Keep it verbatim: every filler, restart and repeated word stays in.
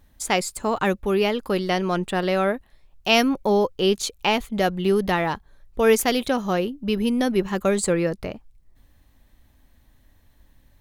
স্বাস্থ্য আৰু পৰিয়াল কল্যাণ মন্ত্ৰালয়ৰ এম অ' এইচ এফ ডব্লিউ দ্বাৰা পৰিচালিত হয় বিভিন্ন বিভাগৰ জৰিয়তে।